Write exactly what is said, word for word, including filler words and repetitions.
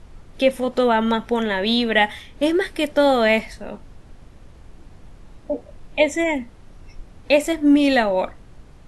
qué foto va más por la vibra, es más que todo eso. Ese, esa es mi labor.